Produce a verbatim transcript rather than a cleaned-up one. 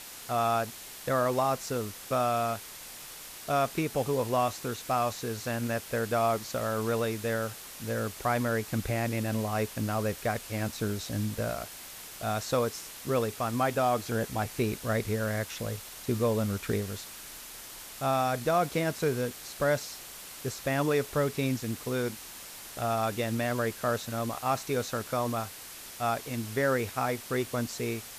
Uh, there are lots of uh, uh, people who have lost their spouses and that their dogs are really their their primary companion in life, and now they've got cancers, and uh, uh, so it's really fun. My dogs are at my feet right here, actually, two golden retrievers. Uh, dog cancers that express this family of proteins include, uh, again, mammary carcinoma, osteosarcoma uh, in very high frequency,